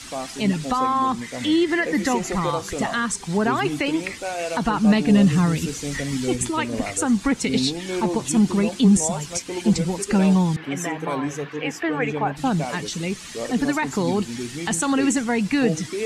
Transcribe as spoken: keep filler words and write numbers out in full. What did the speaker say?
in a bar, even at the dog park, to ask what I think about Meghan and Harry. It's like because I'm British, I've got some great insight into what's going on in their minds. It's been really quite fun, actually. And for the record, as someone who isn't very good